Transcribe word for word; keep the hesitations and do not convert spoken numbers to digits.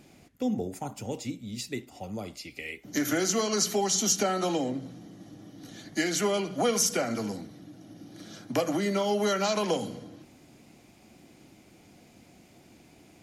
都無法阻止以色列捍衛自己。If Israel is forced to stand alone, Israel will stand alone. But we know we are not alone.